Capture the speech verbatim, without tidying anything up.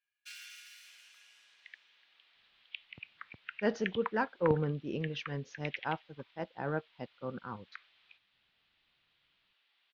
"That's a good luck omen," the Englishman said after the fat Arab had gone out.